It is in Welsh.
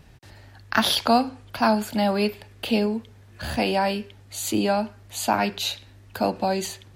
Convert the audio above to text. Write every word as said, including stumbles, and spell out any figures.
Allgo, Clawddnewydd, Cyw, Chaeau, Suo, Saets, Cowbois.